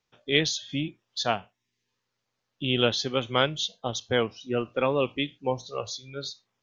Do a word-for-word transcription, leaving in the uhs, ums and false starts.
És fi sa, i les seves mans, els peus i el trau del pit mostren els signes